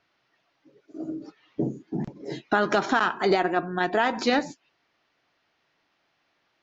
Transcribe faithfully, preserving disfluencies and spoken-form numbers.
Pel que fa a llargmetratges.